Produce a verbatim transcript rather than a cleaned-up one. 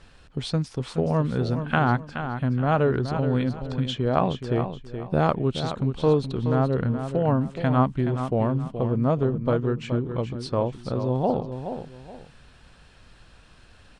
For since the form is an act, and matter is only in potentiality, that which is composed of matter and form cannot be the form of another by virtue of itself as a whole.